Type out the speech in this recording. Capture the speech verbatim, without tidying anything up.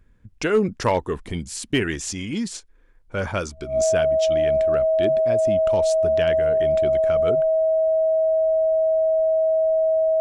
"Don't talk of conspiracies," her husband savagely interrupted as he tossed the dagger into the cupboard.